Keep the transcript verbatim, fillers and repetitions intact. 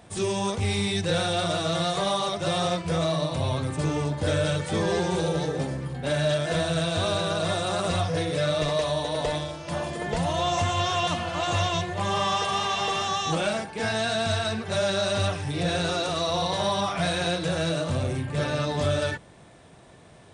إذا ذكرتك ثم أحيا الله الله وكم أحيا